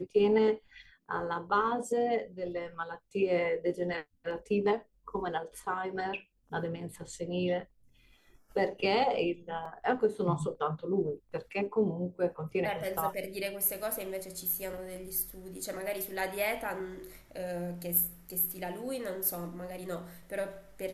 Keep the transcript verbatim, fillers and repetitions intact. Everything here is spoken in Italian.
tiene alla base delle malattie degenerative come l'Alzheimer, la demenza senile, perché il, e questo non soltanto lui, perché comunque contiene Eh, penso questa... per dire queste cose invece ci siano degli studi, cioè magari sulla dieta mh, eh, che, che stila lui, non so, magari no, però per